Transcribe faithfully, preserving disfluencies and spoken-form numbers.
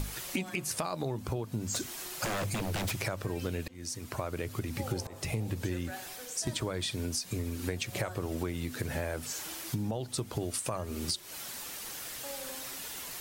It, it's far more important uh, in venture capital than it is in private equity, because there tend to be situations in venture capital where you can have multiple funds